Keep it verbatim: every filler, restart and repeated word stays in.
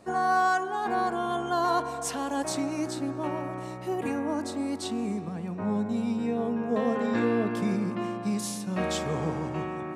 라라라라라 사라지지 마 흐려지지 마 영원히 영원히 여기 있어줘